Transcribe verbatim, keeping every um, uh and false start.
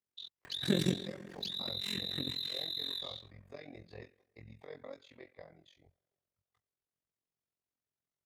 Nel tempo Archer è anche dotato di zaini jet e di tre bracci meccanici.